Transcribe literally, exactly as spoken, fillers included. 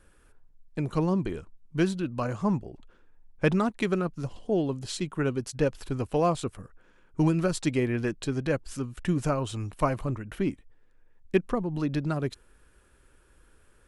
And Columbia, visited by Humboldt, had not given up the whole of the secret of its depth to the philosopher, who investigated it to the depth of two thousand five hundred feet. It probably did not ex